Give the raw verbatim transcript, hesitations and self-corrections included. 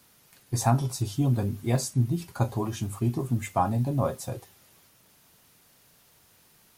Es handelt sich hier um den ersten nicht-katholischen Friedhof in Spanien der Neuzeit.